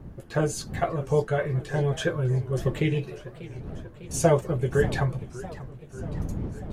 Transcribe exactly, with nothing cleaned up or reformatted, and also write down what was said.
Tezcatlipoca in Tenochtitlan was located south of the Great Temple.